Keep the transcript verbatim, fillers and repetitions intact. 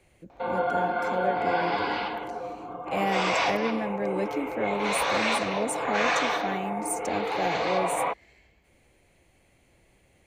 with the color baby blue. And I remember looking for all these things, and it was hard to find stuff that was